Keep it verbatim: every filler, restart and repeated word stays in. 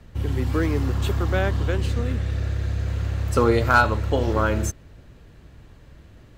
Gonna be bringing the chipper back eventually. So we have a pull line